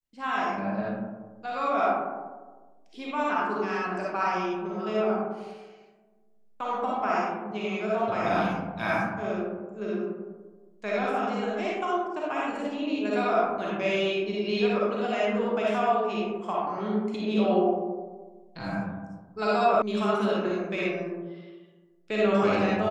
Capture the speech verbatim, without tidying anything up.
ใช่เออแล้วก็แบบคิดว่าหลังฝึกงานจะไปหนูเลยแบบต้องต้องไปยังไงก็ต้องไปไปอ่ะเออหรือแต่ก็ฟังที่เอ๊ะต้องจะไปหรือจะนี่แล้วก็แบบเหมือนไปดีๆก็แบบนึกอะไรรู้ไปเข้าเพจของ ที พี โอ อ่าแล้วก็มีคอนเสิร์ตหนึ่งเป็นเป็นโนไฮแลนโต